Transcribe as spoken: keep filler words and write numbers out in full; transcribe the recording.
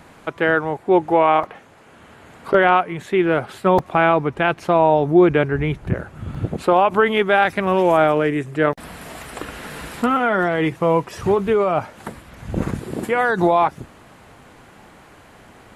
out there, and we'll, we'll go out, clear out. You can see the snow pile, but that's all wood underneath there. So I'll bring you back in a little while, ladies and gentlemen. Alrighty, folks, we'll do a yard walk